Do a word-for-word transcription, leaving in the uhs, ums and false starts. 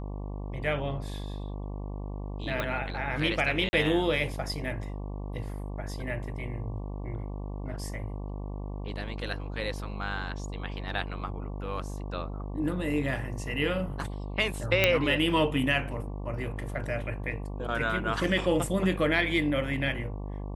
Mirá vos. Y no, bueno, no, a mí, para también... mí Perú es fascinante. Es fascinante, tiene, no sé. Y también que las mujeres son más, te imaginarás, no más voluptuosas y todo, ¿no? No me digas, ¿en serio? ¿En serio? No, no me animo a opinar, por, por Dios, qué falta de respeto. No, no, ¿Qué, no. ¿Qué me confunde con alguien ordinario?